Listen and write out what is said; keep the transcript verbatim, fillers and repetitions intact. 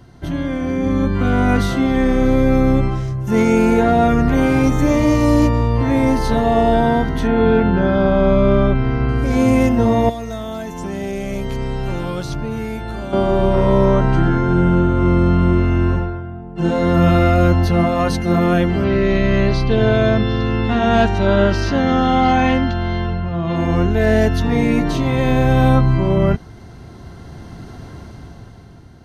To pursue the only thee, resolve to know in all I think or speak or do. The task thy wisdom hath assigned, oh, let me cheerful